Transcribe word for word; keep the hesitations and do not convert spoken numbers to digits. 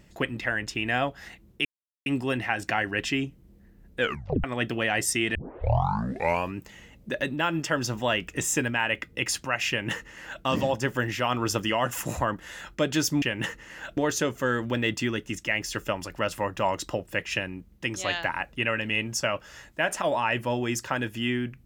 Quentin Tarantino. England has Guy Ritchie. Kind of like the way I see it. Um, not in terms of like a cinematic expression of all different genres of the art form, but just more so for when they do like these gangster films like Reservoir Dogs, Pulp Fiction, things yeah. like that. You know what I mean? So that's how I've always kind of viewed